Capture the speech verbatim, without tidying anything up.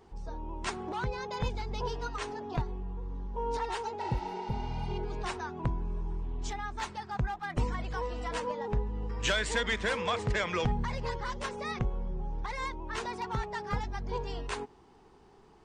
मौnya तेरी जिंदगी का मकसद क्या है? चलो करते पूछता था शराफत के कपड़ों पर भिखारी का खींचा लगेला था। जैसे भी थे मस्त थे हम लोग। अरे क्या खाक मस्त है? अरे अंदर से बहुत तक हालत बदली थी।